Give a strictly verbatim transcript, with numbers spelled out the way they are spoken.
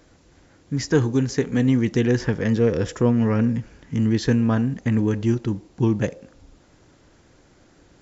Mister Hogan said many retailers have enjoyed A strong run in recent months and were due to pull back